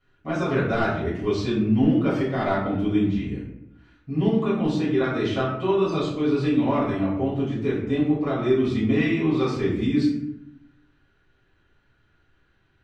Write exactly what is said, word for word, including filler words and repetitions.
Mas a verdade é que você nunca ficará com tudo em dia. Nunca conseguirá deixar todas as coisas em ordem a ponto de ter tempo para ler os e-mails, as revistas.